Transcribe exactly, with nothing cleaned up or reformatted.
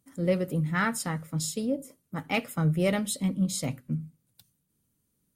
Libbet yn haadsaak fan sied, mar ek fan wjirms en ynsekten.